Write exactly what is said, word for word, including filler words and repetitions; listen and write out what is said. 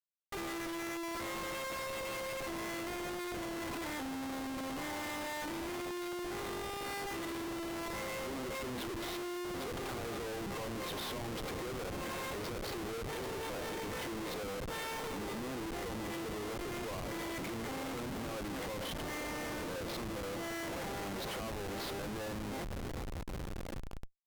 and then